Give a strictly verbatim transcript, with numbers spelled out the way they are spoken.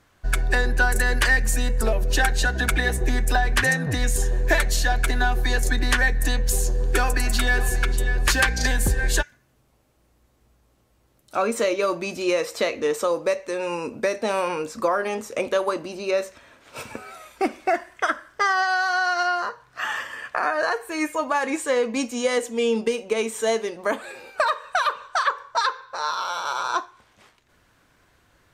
Enter then exit, love chat shot replace teeth like dentist. Headshot in her face with direct tips. Yo B G S, check this. Shot oh, he said, yo B G S, check this. So Bethlehem, Bethlehem's Gardens, ain't that what B G S? I see somebody said B G S mean Big Gay Seven, bro.